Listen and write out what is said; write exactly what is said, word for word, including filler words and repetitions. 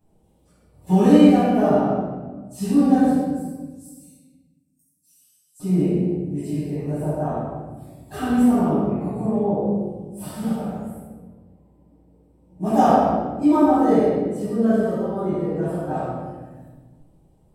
奴隷だった自分たちに導いてくださった神様の御心を悟らからです。また、今まで自分たちと共にいてくださった